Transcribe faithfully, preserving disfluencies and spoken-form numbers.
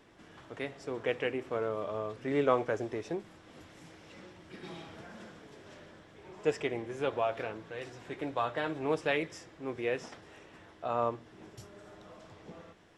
Okay, so get ready for a, a really long presentation. Just kidding, this is a bar cramp, right? It's a freaking bar cramp, no slides, no B S. Um,